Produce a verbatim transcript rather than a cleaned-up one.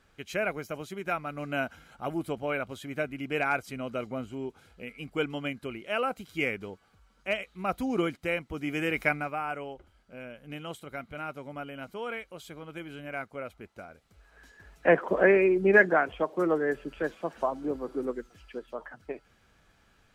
Che c'era questa possibilità, ma non ha avuto poi la possibilità di liberarsi, no, dal Guangzhou eh, in quel momento lì. E allora ti chiedo, è maturo il tempo di vedere Cannavaro eh, nel nostro campionato come allenatore, o secondo te bisognerà ancora aspettare? Ecco, e mi riaggancio a quello che è successo a Fabio per quello che è successo anche a me.